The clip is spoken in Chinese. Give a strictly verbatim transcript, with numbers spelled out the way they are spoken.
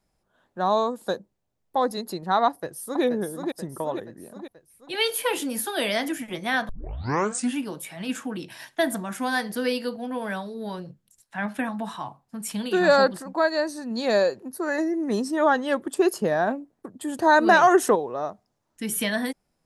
然后粉报警，警察把粉丝给警告了一遍。因为确实你送给人家就是人家的东西，其实有权利处理，但怎么说呢？你作为一个公众人物，反正非常不好，从情理对啊，这上说不通。关键是你也作为明星的话，你也不缺钱，不就是他还卖对二手了。对，显得很。